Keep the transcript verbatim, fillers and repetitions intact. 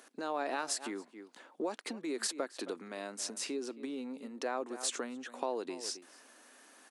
Now I ask you, what can be expected of man since he is a being endowed with strange qualities?